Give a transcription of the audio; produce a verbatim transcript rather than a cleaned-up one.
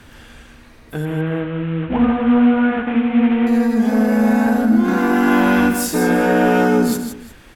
And what in that sense